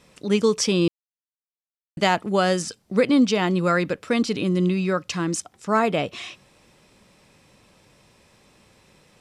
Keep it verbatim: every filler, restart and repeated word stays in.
legal team that was written in January but printed in the New York Times Friday.